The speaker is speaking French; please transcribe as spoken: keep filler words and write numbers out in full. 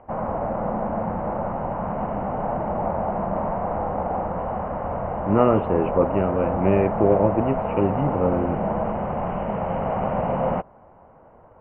Non, non, je, je vois bien, ouais. Mais pour en revenir sur les vivres... Euh...